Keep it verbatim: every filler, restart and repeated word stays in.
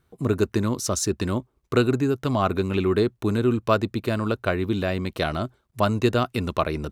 മൃഗത്തിനോ സസ്യത്തിനോ പ്രകൃതിദത്ത മാർഗങ്ങളിലൂടെ പുനരുൽപ്പാദിപ്പിക്കാനുള്ള കഴിവില്ലായ്മയ്ക്കാണ് വന്ധ്യത എന്ന് പറയുന്നത്.